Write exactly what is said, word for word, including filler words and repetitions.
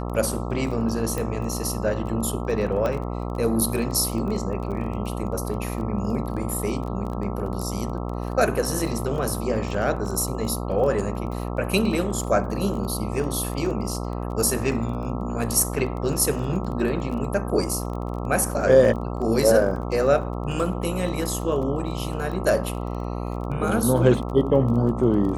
para suprir, vamos dizer assim, a minha necessidade de um super-herói, é os grandes filmes, né, que hoje a gente tem bastante filme muito bem feito, muito bem produzido. Claro que às vezes eles dão umas viajadas assim na história, né, que para quem lê os quadrinhos e vê os filmes, você vê uma discrepância muito grande em muita coisa. Mas claro, é, muita coisa, é. ela mantém ali a sua originalidade. Mas não respeitam muito isso.